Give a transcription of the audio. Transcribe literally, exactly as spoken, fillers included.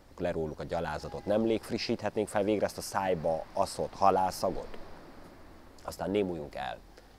le róluk a gyalázatot. Nemrég frissíthetnénk fel végre ezt a szájba aszott halálszagot. Aztán némuljunk el.